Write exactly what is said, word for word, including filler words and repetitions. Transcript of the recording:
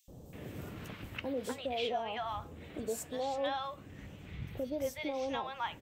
I need to, I need show, to show y'all the, the snow. Because it is snowing, snowing like